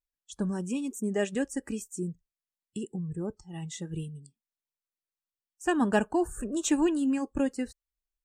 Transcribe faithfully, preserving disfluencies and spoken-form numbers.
что младенец не дождется Кристин и умрет раньше времени. Сам Огарков ничего не имел против.